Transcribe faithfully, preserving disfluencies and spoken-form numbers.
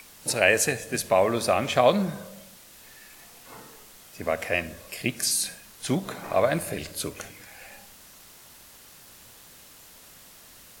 Reise des Paulus anschauen. Sie war kein Kriegszug, aber ein Feldzug.